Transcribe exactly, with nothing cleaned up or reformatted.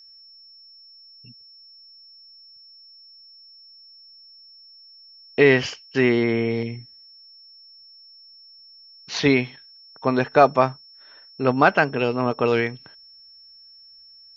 Este, sí, cuando escapa, lo matan, creo, no me acuerdo bien.